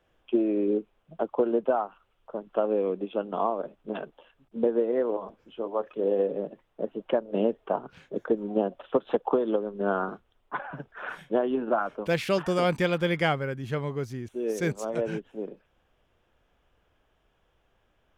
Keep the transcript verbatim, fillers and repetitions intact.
che a quell'età, quando avevo diciannove, niente, bevevo, facevo qualche, qualche cannetta e quindi niente, forse è quello che mi ha, mi ha aiutato. Ti ha sciolto davanti alla telecamera, diciamo così. Sì, senza... magari sì.